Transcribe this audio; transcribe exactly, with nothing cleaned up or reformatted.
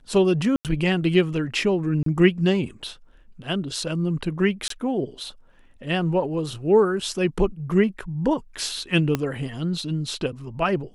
So the Jews began to give their children Greek names and to send them to Greek schools. And what was worse, they put Greek books into their hands instead of the Bible.